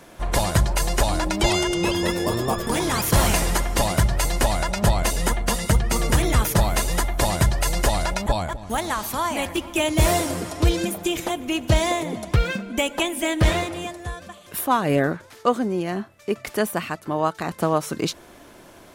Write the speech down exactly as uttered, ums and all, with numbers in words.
ولع فاير. مات الكلام والمستخبي بان ده كان زمان. يلا فاير أغنية اكتسحت مواقع التواصل الاجتماعي